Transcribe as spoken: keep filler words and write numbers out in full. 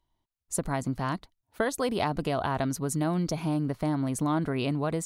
Surprising fact, First Lady Abigail Adams was known to hang the family's laundry in what is